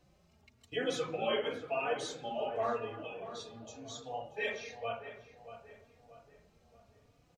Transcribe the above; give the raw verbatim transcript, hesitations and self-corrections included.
Here is a boy with five small barley loaves and two small fish, but